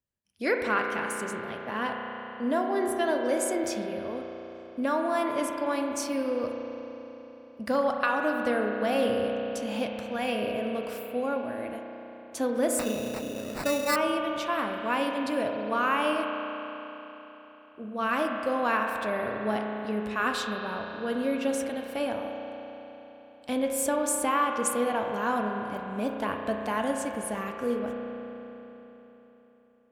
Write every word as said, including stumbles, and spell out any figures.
Your podcast isn't like that. No one's going to listen to you. No one is going to go out of their way to hit play and look forward to listening to you. So why even try? Why even do it? Why, why go after what you're passionate about when you're just going to fail? And it's so sad to say that out loud and admit that, but that is exactly what